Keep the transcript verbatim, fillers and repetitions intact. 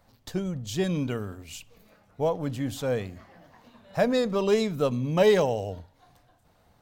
two genders, what would you say? How many believe the male